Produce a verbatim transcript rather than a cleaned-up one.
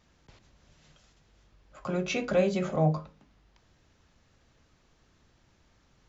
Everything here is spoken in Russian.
включи крейзи фрог